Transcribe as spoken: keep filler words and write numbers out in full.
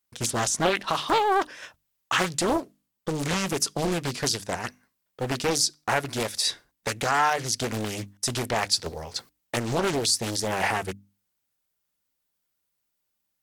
Yankees last night. Haha! I don't believe it's only because of that, but because I have a gift that God has given me to give back to the world. And one of those things that I have